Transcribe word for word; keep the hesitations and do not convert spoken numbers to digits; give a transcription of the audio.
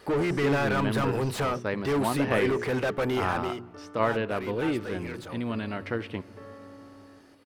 कोही बेला रमझम हुन्छ देउसी भैलो खेल्दा पनि हामी started, I believe, and anyone in our church can